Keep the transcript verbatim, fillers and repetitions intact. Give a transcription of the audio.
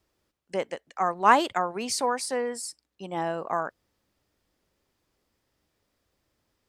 that, that our light, our resources, you know, our